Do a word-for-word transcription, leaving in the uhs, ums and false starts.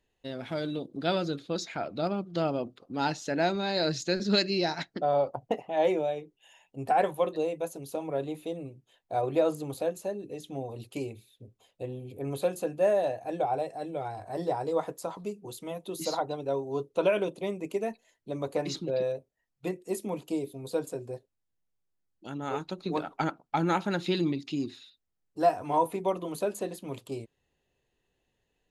بحاول له جرس الفسحة ضرب ضرب مع السلامة يا أستاذ وديع. اه ايوه ايوه. انت عارف برضه ايه باسم سمرة ليه فيلم، او ليه قصدي مسلسل اسمه الكيف. ال- المسلسل ده قال له علي قال له ع- قال لي عليه واحد صاحبي وسمعته الصراحة اسم جامد قوي وطلع له ترند كده لما كان اسمه كده. في بنت اسمه الكيف المسلسل ده. أنا و... أعتقد و... أنا أنا عارف أنا فيلم الكيف. لا ما هو في برضه مسلسل اسمه الكيف.